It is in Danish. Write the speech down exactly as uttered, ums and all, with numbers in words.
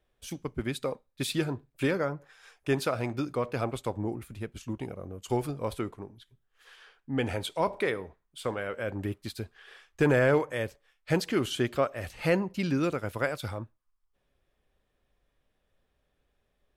super bevidst om. Det siger han flere gange. Gentager, han ved godt, det er ham, der står på mål for de her beslutninger, der er noget truffet, også det økonomiske. Men hans opgave, som er, er den vigtigste, den er jo, at han skal jo sikre, at han, de ledere, der refererer til ham,